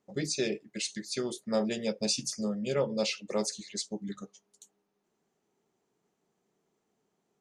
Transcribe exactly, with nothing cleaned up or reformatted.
события и перспективы установления относительного мира в наших братских республиках.